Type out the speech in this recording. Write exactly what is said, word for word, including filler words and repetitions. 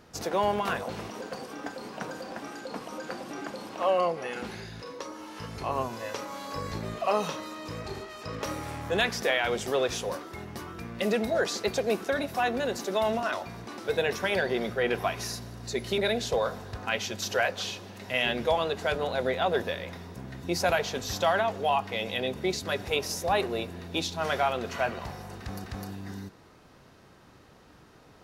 to go a mile. Oh, man. Oh, man. Oh. The next day, I was really sore. And did worse. It took me thirty-five minutes to go a mile. But then a trainer gave me great advice. To keep getting sore, I should stretch and go on the treadmill every other day. He said I should start out walking and increase my pace slightly each time I got on the treadmill.